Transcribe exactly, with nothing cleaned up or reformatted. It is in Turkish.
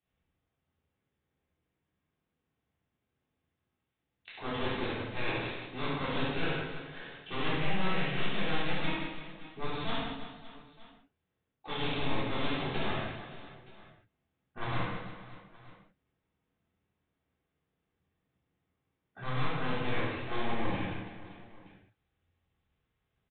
Kocası, evet. Yok kocası. Kendisinin var, eski sevgilisi mi? Yoksa? Kocası mı? Kocası değil mi? Hı hı. Hı hı. Evet, evet. Aynen öyle.